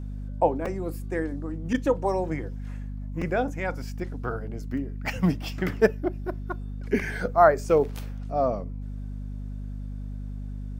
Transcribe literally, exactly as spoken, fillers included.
Oh, now you was staring. Get your butt over here. He does. He has a sticker burr in his beard. All right, so um,